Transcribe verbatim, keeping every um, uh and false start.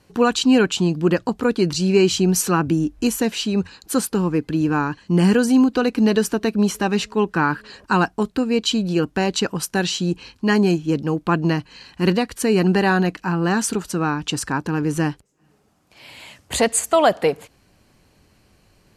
Populační ročník bude oproti dřívějším slabý i se vším, co z toho vyplývá. Nehrozí mu tolik nedostatek místa ve školkách, ale o to větší díl péče o starší na něj jednou padne. Redakce Jan Beránek a Lea Srovcová, Česká televize. Před sto lety